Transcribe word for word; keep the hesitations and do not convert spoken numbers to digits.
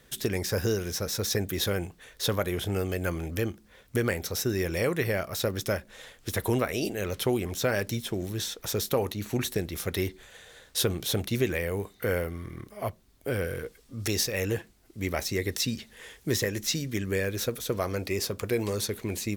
udstilling, så hedder det så, så sendte vi så en, så var det jo sådan noget med, når man, hvem, hvem er interesseret i at lave det her, og så hvis der, hvis der kun var en eller to, jamen så er de Toves, og så står de fuldstændig for det, som, som de vil lave, øhm, og øh, hvis alle, vi var cirka ti, hvis alle ti ville være det, så, så var man det, så på den måde, så kan man sige,